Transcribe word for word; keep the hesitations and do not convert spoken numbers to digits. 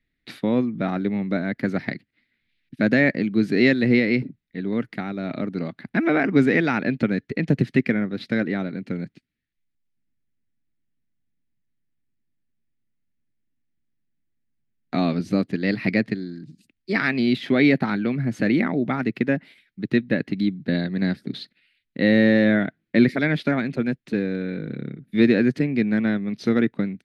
اطفال بعلمهم بقى كذا حاجه. فده الجزئيه اللي هي ايه، الورك على ارض الواقع. اما بقى الجزئيه اللي على الانترنت، انت تفتكر انا بشتغل ايه على الانترنت؟ اه بالظبط، اللي هي الحاجات ال... يعني شويه تعلمها سريع وبعد كده بتبدا تجيب آه، منها فلوس. آه اللي خلاني اشتغل على الانترنت آه فيديو اديتنج، ان انا من صغري كنت